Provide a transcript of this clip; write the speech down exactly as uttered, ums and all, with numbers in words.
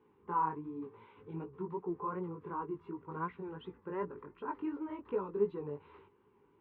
stari, ima duboko ukorenjenu tradiciju u ponašanju naših predaka, čak i uz neke određene